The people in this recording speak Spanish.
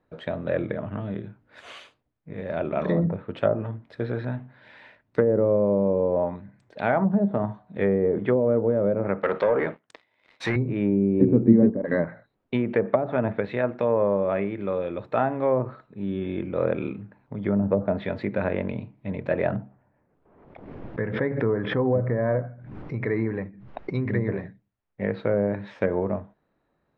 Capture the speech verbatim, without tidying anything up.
opción de él, digamos, ¿no? Y, y al, al momento de Sí. escucharlo. Sí, sí, sí. Pero hagamos eso. Eh, yo a ver, voy a ver el repertorio Sí, eso te y, iba a encargar. y te paso en especial todo ahí lo de los tangos y lo del y unas dos cancioncitas ahí en, i- en italiano. Perfecto, el show va a quedar increíble, increíble. Eso es seguro.